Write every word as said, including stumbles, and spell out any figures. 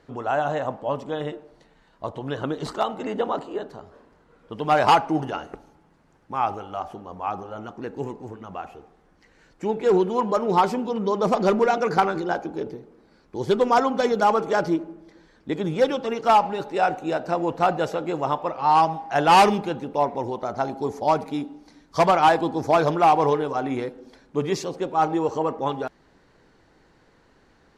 बुलाया है, हम पहुंच गए हैं और तुमने हमें इस काम के लिए जमा किया था, तो तुम्हारे हाथ टूट जाएं। माअज़ल्लाह सुम्मा माअज़ल्लाह, नक़्ल कुफ्र कुफ्र न बाशद। चूंकि हुजूर बनु हाशिम को दो दफा घर बुलाकर खाना खिला चुके थे, तो उसे तो मालूम था ये दावत क्या थी। लेकिन ये जो तरीका आपने इख्तियार किया था वो था जैसा कि वहां पर आम अलार्म के तौर पर होता था कि कोई फौज की खबर आए, कोई कोई फौज हमला आवर होने वाली है, तो जिस शख्स के पास भी वो खबर पहुंच जाए